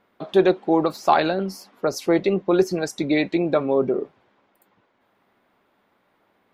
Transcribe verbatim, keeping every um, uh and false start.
adopted a code of silence, frustrating police investigating the murder.